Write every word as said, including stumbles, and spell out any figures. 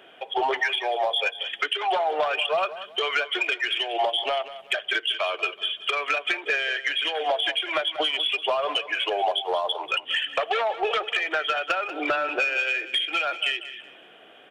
toplumun güclü olması, bütün bu anlayışlar dövlətin də güclü olmasına gətirib çıxardır. Dövlətin e, güclü olması üçün məhz bu institutların da güclü olması lazımdır. Və bu, bu nöqteyi nəzərdən mən e, düşünürəm ki,